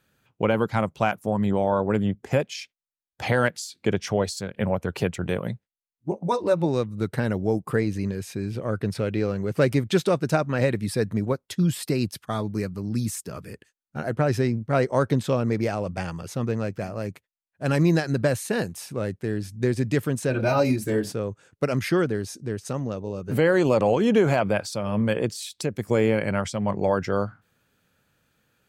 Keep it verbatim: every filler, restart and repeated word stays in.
whatever kind of platform you are, whatever you pitch, parents get a choice in, in what their kids are doing. What, what level of the kind of woke craziness is Arkansas dealing with? Like, if just off the top of my head, if you said to me, what two states probably have the least of it? I'd probably say probably Arkansas and maybe Alabama, something like that. Like, and I mean that in the best sense. Like, there's there's a different set of values there. So, but I'm sure there's there's some level of it. Very little. You do have that some. It's typically in our somewhat larger